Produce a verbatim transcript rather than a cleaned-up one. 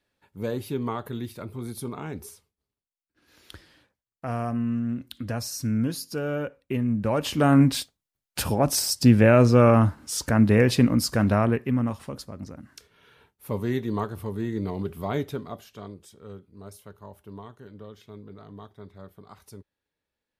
Welche Marke liegt an Position eins? Ähm, das müsste in Deutschland trotz diverser Skandälchen und Skandale immer noch Volkswagen sein. V W, die Marke V W, genau, mit weitem Abstand äh, meistverkaufte Marke in Deutschland mit einem Marktanteil von achtzehn